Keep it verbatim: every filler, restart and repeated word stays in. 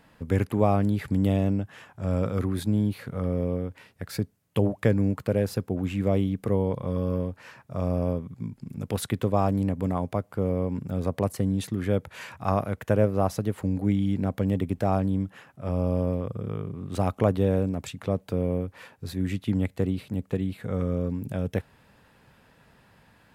virtuálních měn, různých jaksi tokenů, které se používají pro uh, uh, poskytování nebo naopak uh, zaplacení služeb a které v zásadě fungují na plně digitálním uh, základě, například uh, s využitím některých, některých uh, technologií.